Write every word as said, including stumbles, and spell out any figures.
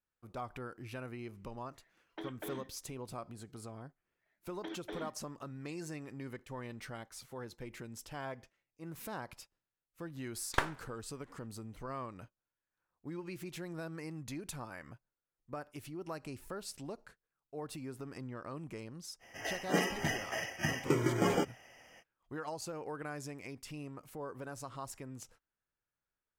Doctor Genevieve Beaumont from Philip's Tabletop Music Bazaar. Philip just put out some amazing new Victorian tracks for his patrons tagged, in fact, for use in Curse of the Crimson Throne. We will be featuring them in due time, but if you would like a first look or to use them in your own games, check out his Patreon. We are also organizing a team for Vanessa Hoskins'